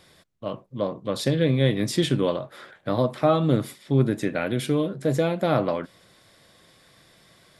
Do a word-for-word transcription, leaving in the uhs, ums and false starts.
老老老先生应该已经七十多了，然后他们夫的解答就说，在加拿大老